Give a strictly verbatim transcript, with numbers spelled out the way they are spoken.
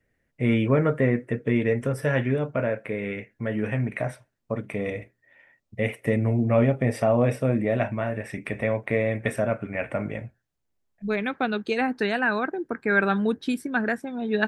Y bueno, te, te pediré entonces ayuda para que me ayudes en mi caso, porque este, no, no había pensado eso del Día de las Madres, así que tengo que empezar a planear también. Bueno, cuando quieras estoy a la orden porque, de verdad, muchísimas gracias, me ayudaste